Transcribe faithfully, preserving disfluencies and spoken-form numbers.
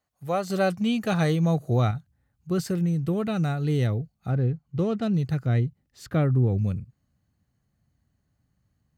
वाजरातनि गाहाय मावख'आ बोसोरनि द' दानआ लेहआव आरो द' दाननि थाखाय स्कार्दुआवमोन।